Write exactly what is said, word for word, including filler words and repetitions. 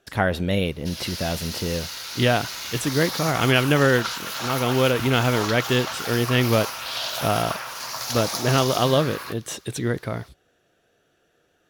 cars made in two thousand two. Yeah, it's a great car. I mean, I've never, knock on wood, you know, I haven't wrecked it or anything, but, uh, but man, I, I love it. It's it's a great car.